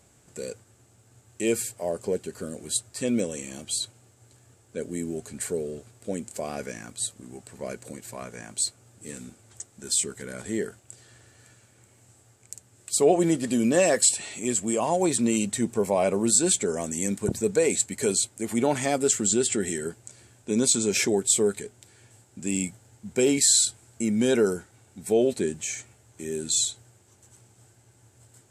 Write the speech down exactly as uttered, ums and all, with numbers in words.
that if our collector current was ten milliamps, that we will control zero point five amps. We will provide zero point five amps in this circuit out here. So what we need to do next is we always need to provide a resistor on the input to the base, because if we don't have this resistor here, then this is a short circuit. The base emitter voltage is